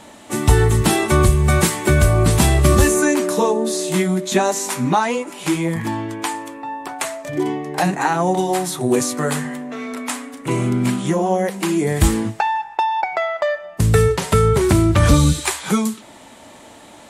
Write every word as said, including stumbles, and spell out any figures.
Listen close, you just might hear an owl's whisper in your ear. Hoot, hoot,